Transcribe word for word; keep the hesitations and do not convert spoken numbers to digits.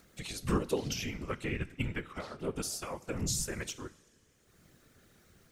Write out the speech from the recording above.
His brutal gym located in the heart of the Southern Cemetery.